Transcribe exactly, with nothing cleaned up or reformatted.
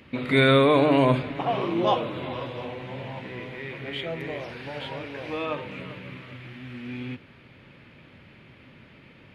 الله ما شاء الله ما شاء الله.